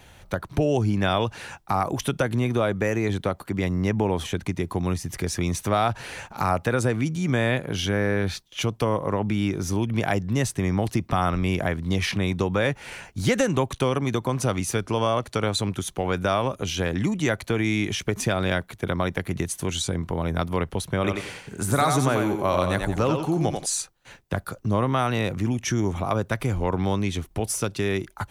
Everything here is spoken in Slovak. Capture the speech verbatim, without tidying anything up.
tak poohynal a už to tak niekto aj berie, že to ako keby aj nebolo všetky tie komunistické svinstvá. A teraz aj vidíme, že čo to robí s ľuďmi aj dnes, tými mocipánmi aj v dnešnej dobe. Jeden doktor mi dokonca vysvetľoval, ktorého som tu spovedal, že ľudia, ktorí špeciálne, ak teda mali také detstvo, že sa im pomaly na dvore posmievali, zrazu majú uh, nejakú veľkú moc. Tak normálne vylúčujú v hlave také hormóny, že v podstate